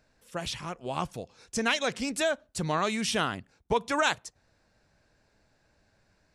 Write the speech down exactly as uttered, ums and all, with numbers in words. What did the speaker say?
Fresh hot waffle. Tonight, La Quinta. Tomorrow, you shine. Book direct.